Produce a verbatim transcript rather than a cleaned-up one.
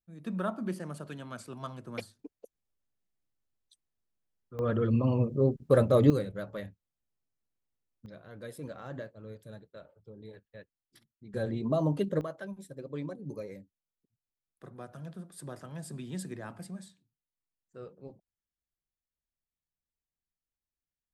Itu berapa biasanya mas satunya mas lemang itu mas? Waduh, Lembang itu kurang tahu juga ya berapa ya. Nggak, harga sih nggak ada kalau misalnya kita tuh lihat lihat tiga puluh lima mungkin per batang bisa tiga puluh lima ribu kayaknya. Per batangnya tuh sebatangnya sebijinya segede apa sih mas? So,